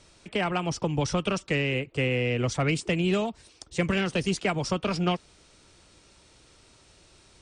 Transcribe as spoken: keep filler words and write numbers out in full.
que hablamos con vosotros, que, que los habéis tenido, siempre nos decís que a vosotros no